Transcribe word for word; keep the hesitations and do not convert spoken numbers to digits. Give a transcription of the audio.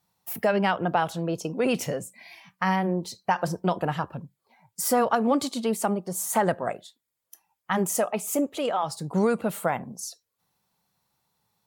going out and about and meeting readers. And that was not going to happen. So I wanted to do something to celebrate. And so I simply asked a group of friends,